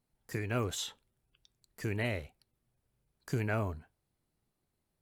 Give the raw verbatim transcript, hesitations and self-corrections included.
kunos, kune, kunon.